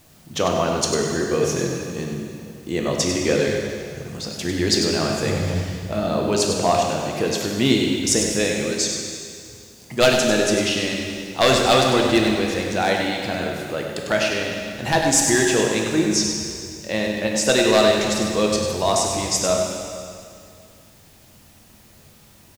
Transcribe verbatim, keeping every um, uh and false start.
John Wineland's work, we were both in, in E M L T together, what was that, three years ago now, I think, uh, was Vipassana, because for me, the same thing, it was, I got into meditation, I was, I was more dealing with anxiety, kind of like depression, and had these spiritual inklings, and, and studied a lot of interesting books and philosophy and stuff.